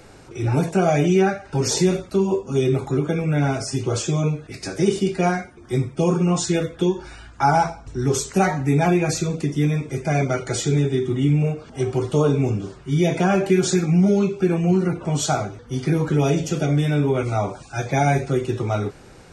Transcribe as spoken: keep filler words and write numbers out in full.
En nuestra bahía, por cierto, eh, nos coloca en una situación estratégica en torno, ¿cierto?, a los tracks de navegación que tienen estas embarcaciones de turismo eh, por todo el mundo. Y acá quiero ser muy, pero muy responsable, y creo que lo ha dicho también el gobernador. Acá esto hay que tomarlo.